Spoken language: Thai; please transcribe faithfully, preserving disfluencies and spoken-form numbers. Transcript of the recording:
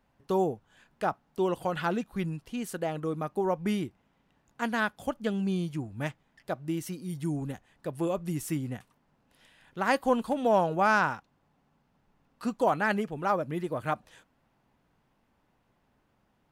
โตกับตัวละครฮาร์ลีย์ควินที่แสดงโดยมาโก ร็อบบี้อนาคตยังมีอยู่ไหมกับ ดี ซี อี ยู เนี่ยกับ World of ดี ซี เนี่ยหลายคนเขามองว่าคือก่อนหน้านี้ผมเล่าแบบนี้ดีกว่าครับ